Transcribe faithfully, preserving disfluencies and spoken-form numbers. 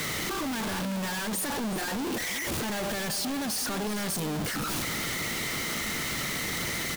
com a mineral secundari per alteració d'escòria de zinc.